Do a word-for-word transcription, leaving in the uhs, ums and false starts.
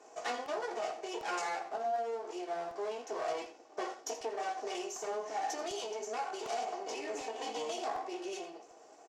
I know that they are all, you know, going to a particular place. So yeah. To me, it is not the end. It is the beginning of begin.